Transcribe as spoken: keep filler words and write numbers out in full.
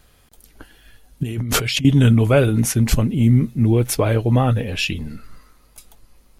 Neben verschiedenen Novellen sind von ihm nur zwei Romane erschienen.